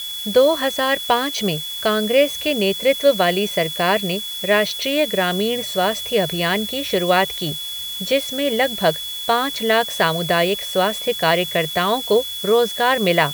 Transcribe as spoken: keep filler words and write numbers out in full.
दो हजार पाँच में कांग्रेस के नेतृत्व वाली सरकार ने राष्ट्रीय ग्रामीण स्वास्थ्य अभियान की शुरुआत की, जिसमें लगभग पाँच लाख सामुदायिक स्वास्थ्य कार्यकर्ताओं को रोजगार मिला।